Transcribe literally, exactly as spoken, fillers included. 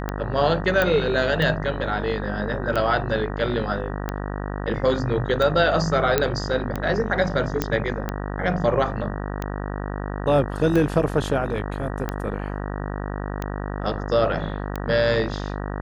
طب ما هو كده ال- الأغاني هتكمل علينا، يعني احنا لو قعدنا نتكلم عن الحزن وكده ده يأثر علينا بالسلب. احنا عايزين حاجة تفرفشنا كده، حاجة تفرحنا. طيب خلي الفرفشة عليك، هات تقترح. أقترح. ماشي.